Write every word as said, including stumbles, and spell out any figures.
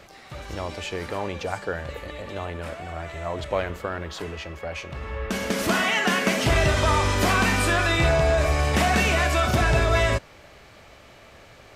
You know, tá sé gcónaí Jackar in áin nó ragin, agus ba an fearn ag súla sin freisin.